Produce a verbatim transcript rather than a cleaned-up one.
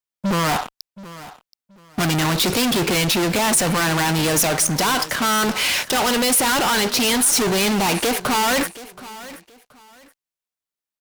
Let me know what you think. You can enter your guess over on around the ozarks dot com. Don't want to miss out on a chance to win that gift card